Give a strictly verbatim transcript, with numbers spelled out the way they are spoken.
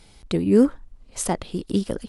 Do you? said he eagerly.